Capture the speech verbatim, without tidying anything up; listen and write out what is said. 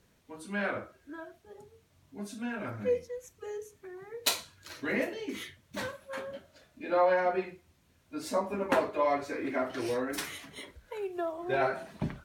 What's the matter? Nothing. What's the matter, honey? I just miss her. Randy? Uh-huh. You know, Abby, there's something about dogs that you have to learn. I know. That